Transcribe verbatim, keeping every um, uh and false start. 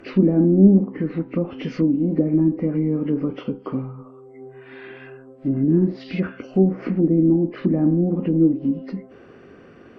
tout l'amour que vous portent vos guides à l'intérieur de votre corps. On inspire profondément tout l'amour de nos guides